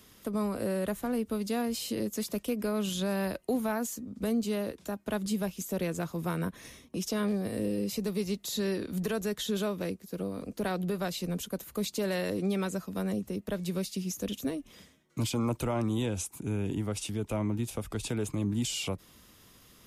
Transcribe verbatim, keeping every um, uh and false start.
Tobą, Rafale, i powiedziałaś coś takiego, że u was będzie ta prawdziwa historia zachowana. I chciałam się dowiedzieć, czy w Drodze Krzyżowej, którą, która odbywa się na przykład w kościele, nie ma zachowanej tej prawdziwości historycznej? Znaczy naturalnie jest i właściwie ta modlitwa w kościele jest najbliższa